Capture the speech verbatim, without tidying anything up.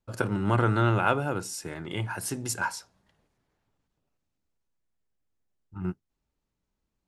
اكتر من مره ان انا العبها، بس يعني ايه، حسيت بيس احسن. مم.